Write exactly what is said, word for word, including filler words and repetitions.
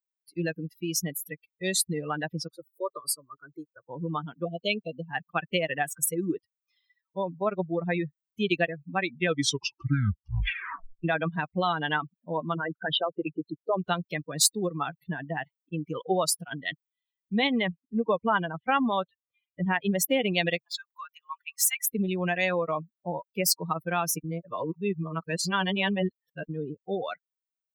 yle punkt fi snedstreck östnyland. Där finns också foton som man kan titta på hur man har, då har tänkt att det här kvarteret där ska se ut. Och Borgåbor har ju tidigare varit delvis också av de här planerna. Och man har inte kanske alltid riktigt tyckt om tanken på en stor marknad där in till Åstranden. Men nu går planerna framåt. Den här investeringen beräknas uppgå till omkring sextio miljoner euro och Kesko har för avsikt att byggmåna för snanen igen med nu i år.